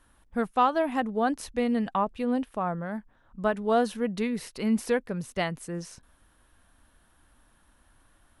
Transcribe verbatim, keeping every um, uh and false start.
Her father had once been an opulent farmer, but was reduced in circumstances.